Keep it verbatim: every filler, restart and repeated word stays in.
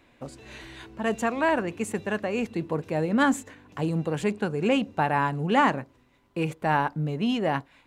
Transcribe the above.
para charlar de qué se trata esto y porque además hay un proyecto de ley para anular esta medida